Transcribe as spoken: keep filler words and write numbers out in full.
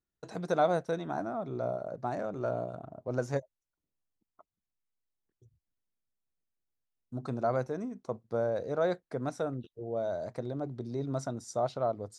تحب تلعبها تاني معانا ولا معايا ولا ولا زهقت؟ ممكن نلعبها تاني. طب آه، ايه رأيك مثلا لو اكلمك بالليل مثلا الساعة عشرة على الواتساب؟